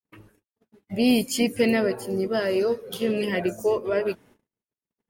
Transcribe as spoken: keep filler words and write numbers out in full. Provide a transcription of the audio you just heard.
b'iyi kipe n'abakinnyi bayo by'umwihariko babigaragaje.